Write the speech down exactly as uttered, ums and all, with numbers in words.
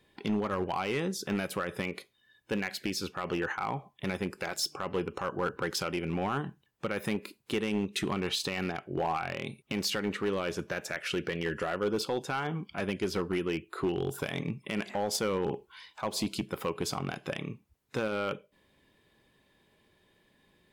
in what our why is. And that's where I think the next piece is probably your how. And I think that's probably the part where it breaks out even more. But I think getting to understand that why and starting to realize that that's actually been your driver this whole time, I think is a really cool thing. And it also helps you keep the focus on that thing. The